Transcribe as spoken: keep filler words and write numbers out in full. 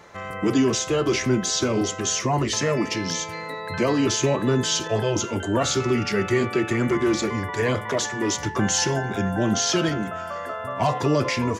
Whether your establishment sells pastrami sandwiches, deli assortments, or those aggressively gigantic hamburgers that you dare customers to consume in one sitting, our collection of